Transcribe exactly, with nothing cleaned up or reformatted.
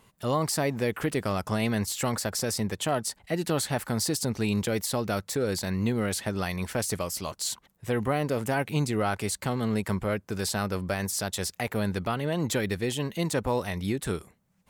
Alongside their critical acclaim and strong success in the charts, Editors have consistently enjoyed sold-out tours and numerous headlining festival slots. Their brand of dark indie rock is commonly compared to the sound of bands such as Echo and the Bunnymen, Joy Division, Interpol and U two.